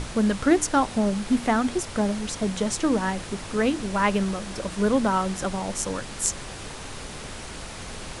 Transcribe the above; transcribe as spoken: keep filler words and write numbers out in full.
When the prince got home, he found his brothers had just arrived with great wagon loads of little dogs of all sorts.